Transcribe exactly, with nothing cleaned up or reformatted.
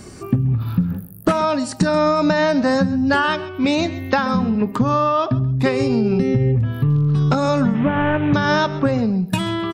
Police come and they knock me down. Cocaine all around my brain.